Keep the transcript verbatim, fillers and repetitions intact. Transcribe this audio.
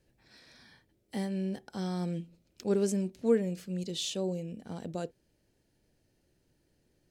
And um, what was important for me to show in uh, about